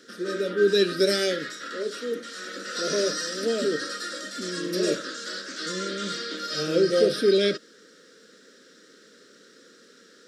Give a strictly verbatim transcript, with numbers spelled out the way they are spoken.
Sve da budeš zdrav. A uko si lep.